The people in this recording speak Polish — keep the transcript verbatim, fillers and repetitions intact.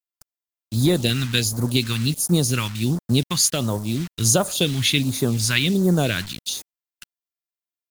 Jeden bez drugiego nic nie zrobił, nie postanowił, zawsze musieli się wzajemnie naradzić.